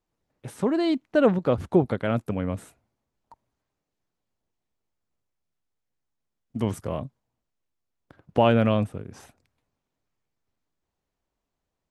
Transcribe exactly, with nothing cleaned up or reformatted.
それで言ったら僕は福岡かなって思います。どうですか？ファイナルアンサーです。